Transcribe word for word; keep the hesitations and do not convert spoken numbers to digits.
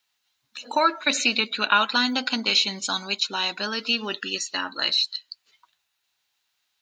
The court proceeded to outline the conditions on which liability would be established.